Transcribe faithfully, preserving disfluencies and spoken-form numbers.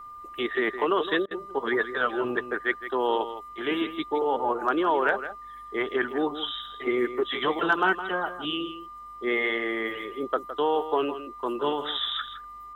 y se desconocen, podría ser algún desperfecto eléctrico o de maniobra, eh, el bus eh, prosiguió con la marcha y eh, impactó con, con dos